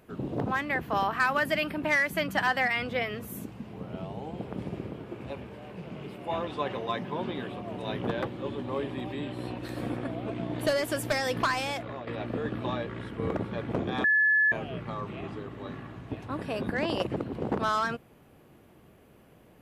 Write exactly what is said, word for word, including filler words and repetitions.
Wonderful. How was it in comparison to other engines? Well, as far as like a Lycoming or something like that, those are noisy beasts. So this was fairly quiet? Oh yeah, very quiet and smooth. Had an power for this airplane. Okay, great. Well, I'm